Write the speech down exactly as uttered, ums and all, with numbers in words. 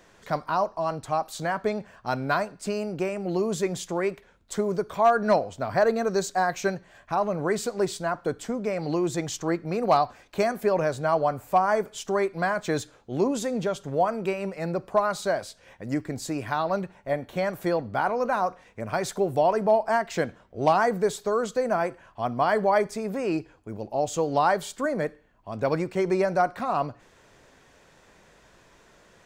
come out on top, snapping a nineteen game losing streak to the Cardinals. Now, heading into this action, Howland recently snapped a two game losing streak. Meanwhile, Canfield has now won five straight matches, losing just one game in the process. And you can see Howland and Canfield battle it out in high school volleyball action live this Thursday night on My Y T V. We will also live stream it on W K B N dot com